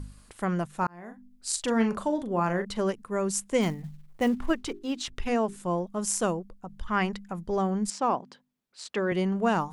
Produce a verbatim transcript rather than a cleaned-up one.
from the fire. Stir in cold water till it grows thin. Then put to each pailful of soap a pint of blown salt. Stir it in well.